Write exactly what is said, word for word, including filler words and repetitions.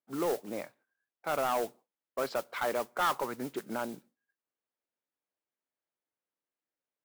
โลกเนี่ยถ้าเราบริษัทไทยเราก้าวเข้าไปถึงจุดนั้น